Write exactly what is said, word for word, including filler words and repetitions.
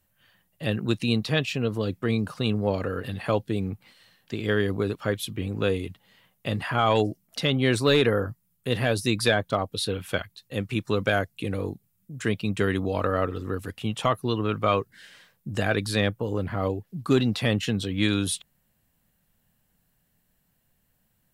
and with the intention of like bringing clean water and helping the area where the pipes are being laid, and how ten years later, it has the exact opposite effect. And people are back, you know, drinking dirty water out of the river. Can you talk a little bit about that example and how good intentions are used?